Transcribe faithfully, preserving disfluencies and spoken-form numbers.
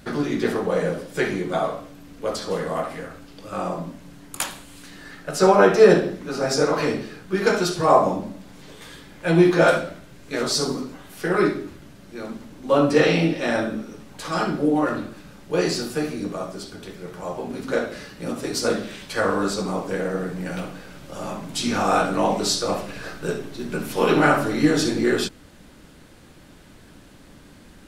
completely different way of thinking about what's going on here. Um, and so what I did is I said, okay, we've got this problem, and we've got, you know, some fairly, you know, mundane and time-worn ways of thinking about this particular problem. We've got, you know, things like terrorism out there, and, you know, um, jihad and all this stuff that had been floating around for years and years.